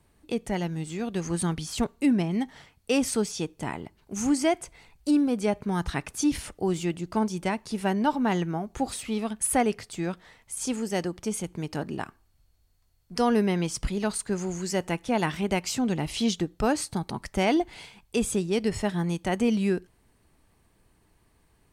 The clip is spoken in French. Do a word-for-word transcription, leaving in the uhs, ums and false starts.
est à la mesure de vos ambitions humaines et sociétales. Vous êtes immédiatement attractif aux yeux du candidat qui va normalement poursuivre sa lecture si vous adoptez cette méthode-là. Dans le même esprit, lorsque vous vous attaquez à la rédaction de la fiche de poste en tant que telle, essayez de faire un état des lieux.